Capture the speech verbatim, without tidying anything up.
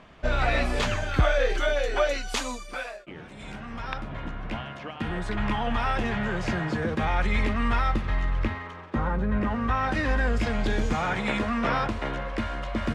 Losing all my innocence, yeah, body on my, finding all my innocence, yeah, body on my.